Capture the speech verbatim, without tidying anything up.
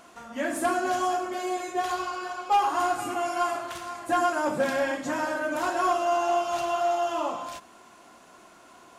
سلام میدم با حسرت طرف کربلا